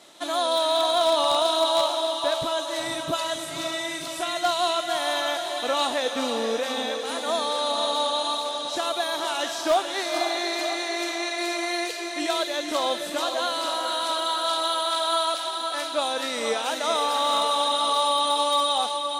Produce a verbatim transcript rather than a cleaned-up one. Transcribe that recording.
به پذیر پذیر سلام راه دور منو شب هشتمی یادت افتادم انگاری الان